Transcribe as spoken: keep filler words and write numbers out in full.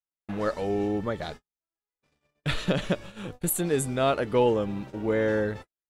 Where, oh my god. Piston is not a golem where